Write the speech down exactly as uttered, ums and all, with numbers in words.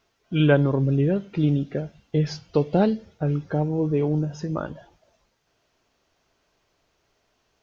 La normalidad clínica es total al cabo de una semana.